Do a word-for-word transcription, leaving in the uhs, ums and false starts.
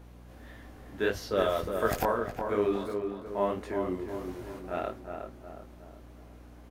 This, uh, the first part goes on to uh,